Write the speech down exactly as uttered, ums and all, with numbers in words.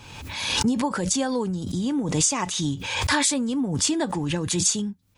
你不可揭露你姨母的下体，她是你母亲的骨肉之亲，